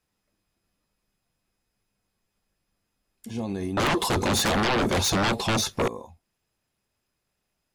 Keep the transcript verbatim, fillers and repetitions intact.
J'en ai une autre concernant le versement transport.